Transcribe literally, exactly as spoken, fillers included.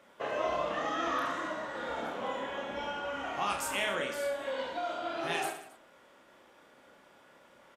Hawks Aries. Pass.